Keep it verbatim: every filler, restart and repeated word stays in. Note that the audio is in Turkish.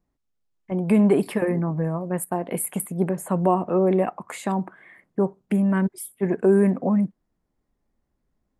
Hani günde iki öğün oluyor vesaire. Eskisi gibi sabah, öğle, akşam yok bilmem bir sürü öğün. on